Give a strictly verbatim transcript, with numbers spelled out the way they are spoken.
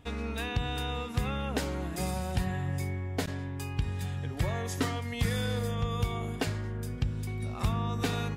never had. It was from you all the